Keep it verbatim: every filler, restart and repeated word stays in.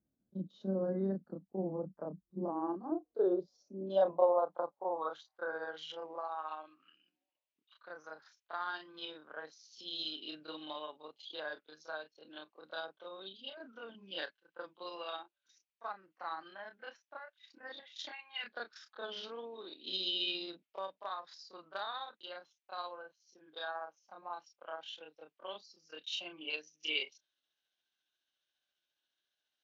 И человека какого-то плана, то есть не было такого, что я жила, м, в Казахстане, в России и думала: "Вот я обязательно куда-то уеду". Нет, это было спонтанное достаточно решение, так скажу. И попав сюда, я стала себя сама спрашивать вопросы: "Зачем я здесь?"